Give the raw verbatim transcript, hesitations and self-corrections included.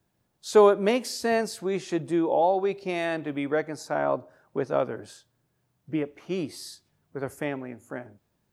So it makes sense we should do all we can to be reconciled with others, be at peace with our family and friends.